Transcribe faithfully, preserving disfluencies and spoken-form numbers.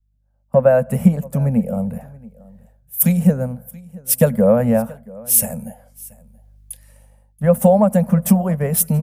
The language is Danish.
har været det helt dominerende. Friheden skal gøre jer sande. Vi har formet den kultur i Vesten,